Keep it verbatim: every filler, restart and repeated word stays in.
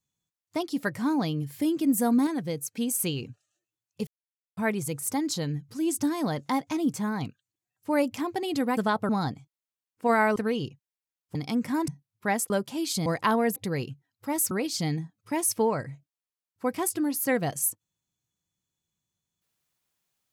Thank you for calling Fink and Zelmanovitz P C. If party's extension, please dial it at any time. For a company directive opera one. For our three. And contact, press location. For hours three. Press ration, press four. For customer service,